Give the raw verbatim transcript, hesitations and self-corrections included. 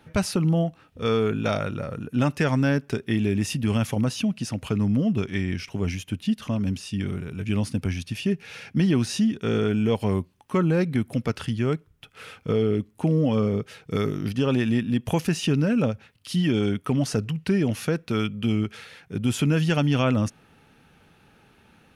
Pas seulement euh, la, la, l'Internet et les, les sites de réinformation qui s'en prennent au monde, et je trouve à juste titre, hein, même si euh, la violence n'est pas justifiée, mais il y a aussi euh, leurs collègues, compatriotes, Euh, qu'ont, euh, euh, je dirais, les, les, les professionnels qui euh, commencent à douter en fait de, de ce navire amiral. Hein.